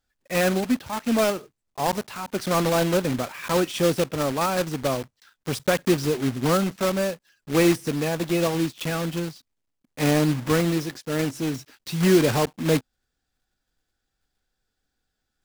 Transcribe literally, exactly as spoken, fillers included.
And we'll be talking about all the topics around aligned living, about how it shows up in our lives, about perspectives that we've learned from it, ways to navigate all these challenges, and bring these experiences to you to help make